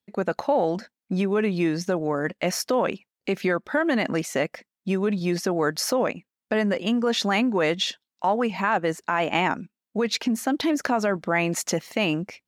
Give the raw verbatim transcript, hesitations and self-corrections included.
with a cold, you would use the word estoy. If you're permanently sick, you would use the word soy. But in the English language, all we have is I am, which can sometimes cause our brains to think